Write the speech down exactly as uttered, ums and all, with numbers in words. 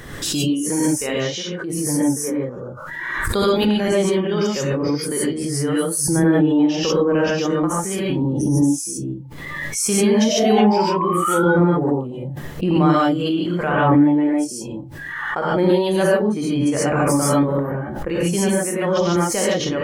яйца спящих и сцен светлых. В тот миг на землю обрушится среди звезд знамение, что рожден последний из мессий. Сильные шлемы уже будут словно боги, и магии их равными найти. Отныне не забудьте, дети Армсандора, прийти на свет должна вся